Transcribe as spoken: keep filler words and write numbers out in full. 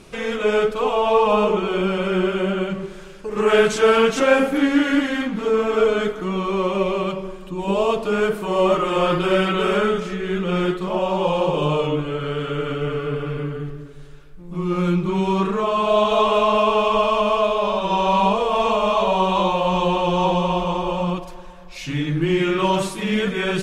Cel ce vindecă, toate fără de legile tale. Îndurat și milostiv este